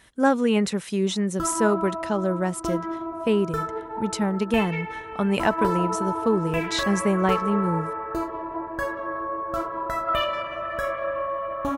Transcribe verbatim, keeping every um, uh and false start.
Lovely interfusions of sobered color rested, faded, returned again on the upper leaves of the foliage as they lightly moved.